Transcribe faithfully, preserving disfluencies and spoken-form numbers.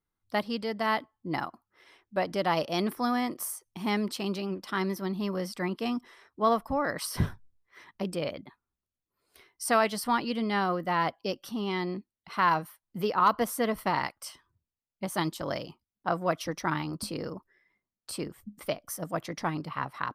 that he did that? No. But did I influence him changing times when he was drinking? Well, of course, I did. So I just want you to know that it can have the opposite effect, essentially, of what you're trying to to fix, of what you're trying to have happen.